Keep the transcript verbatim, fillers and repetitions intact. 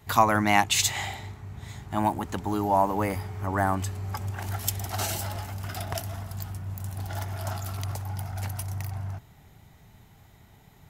color matched. I went with the blue all the way around.